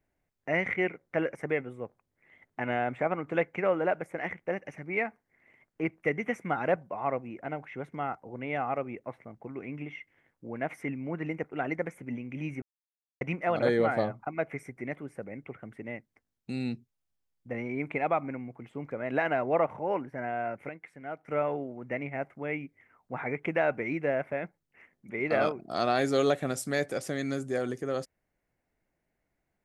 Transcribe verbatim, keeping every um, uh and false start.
اخر ثلاث اسابيع بالظبط. انا مش عارف انا قلت لك كده ولا لا، بس انا اخر ثلاث اسابيع ابتديت اسمع راب عربي. انا ما كنتش بسمع اغنيه عربي اصلا، كله انجليش، ونفس المود اللي انت بتقول عليه ده بس بالانجليزي. قديم قوي، انا ايوه بسمع فاهم. محمد في الستينات والسبعينات والخمسينات. امم. ده يمكن ابعد من ام كلثوم كمان. لا انا ورا خالص، انا فرانك سيناترا وداني هاثواي وحاجات كده بعيده، فاهم؟ بعيده قوي. انا عايز اقول لك انا سمعت اسامي الناس دي قبل كده بس